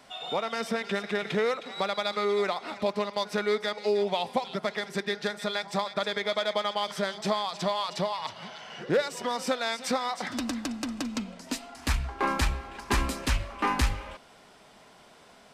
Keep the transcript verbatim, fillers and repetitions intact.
What am I saying? Kill, kill, kill. Mala, mala, mula. For tout le monde, c'est le game over. Fuck the fuck him, c'est DJ Selector. T'as des big bad bonhomme accent. Ta, ta, ta. Yes, my selector.